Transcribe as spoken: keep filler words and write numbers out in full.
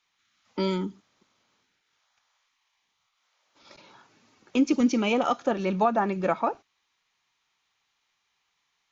امم. انت كنت ميالة اكتر للبعد عن الجراحات؟